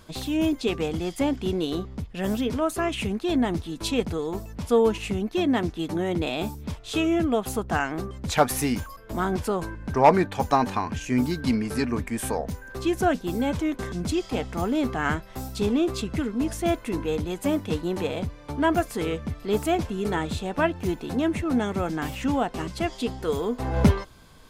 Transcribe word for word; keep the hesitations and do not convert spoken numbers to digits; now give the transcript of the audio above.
Xuyun jebe lezen dini, rangri losa xunye namgi chedu, zo xunye namgi ngöne, xuyun lopso tang. Chapsi. Mangzo. Rwami topdang tang xunye gi mizi lo gyuso. Jizo yi netu kengji te zholen tang, jelin chikyul mikse junbe lezen te yinbe. Number two, lezen di na shebar gyu di nyamshu nangro na shuwa tang chap jikdu.